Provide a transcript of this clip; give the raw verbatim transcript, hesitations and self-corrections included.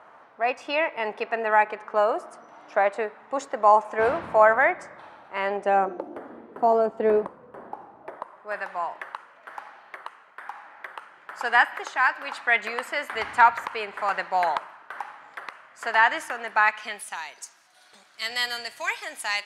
right here and keeping the racket closed. Try to push the ball through, forward, and uh, follow through with the ball. So that's the shot which produces the top spin for the ball. So that is on the backhand side. And then on the forehand side,